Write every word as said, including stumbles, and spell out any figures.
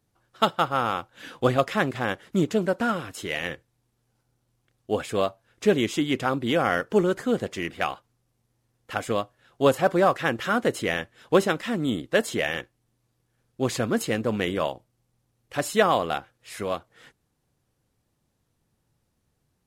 哈哈哈，我要看看你挣的大钱。我说，这里是一张比尔·布勒特的支票。他说，我才不要看他的钱，我想看你的钱。我什么钱都没有。他笑了，说，